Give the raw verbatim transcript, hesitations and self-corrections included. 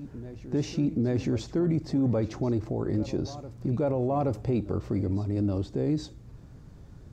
This sheet measures thirty-two by twenty-four inches. You've got a lot of paper for your money in those days.